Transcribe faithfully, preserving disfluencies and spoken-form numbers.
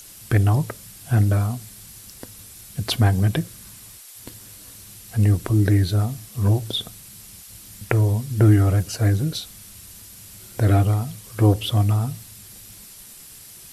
pin out, and uh, it's magnetic. And you pull these uh, ropes to do your exercises. There are uh, ropes on uh,